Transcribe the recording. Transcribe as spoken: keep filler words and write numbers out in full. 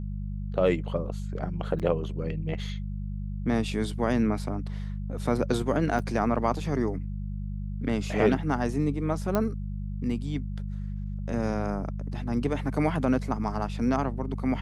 طيب خلاص يا عم، خليها اسبوعين ماشي. ماشي اسبوعين مثلا. فاسبوعين اكل يعني اربعتاشر يوم. ماشي، يعني حلو. احنا عايزين نجيب مثلا، نجيب آه احنا هنجيب، احنا كام واحد هنطلع معانا عشان نعرف برضو كام واحد